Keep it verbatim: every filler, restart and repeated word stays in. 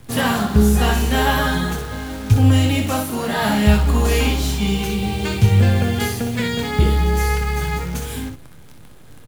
Tamu sana, umenipa furaha ya kuishi.